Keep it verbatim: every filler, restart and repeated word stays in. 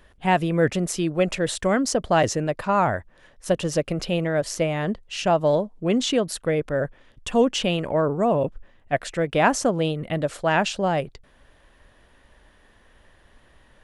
Have emergency winter storm supplies in the car, such as a container of sand, shovel, windshield scraper, tow chain or rope, extra gasoline, and a flashlight.